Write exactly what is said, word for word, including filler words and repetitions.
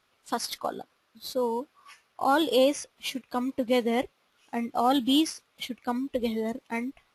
first column. So all A's should come together and all B's should come together and